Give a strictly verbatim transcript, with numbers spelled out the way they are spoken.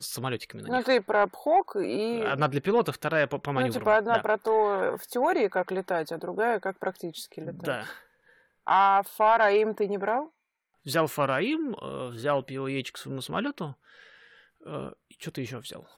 с самолетиками на них. Ну, ты про ПХОК и... Одна для пилота, вторая по, по маневру. Ну, типа одна да. про то в теории, как летать, а другая, как практически летать. Да. А ФАР-АИМ ты не брал? Взял ФАР-АИМ, взял пи о и к своему самолету, и что-то еще взял.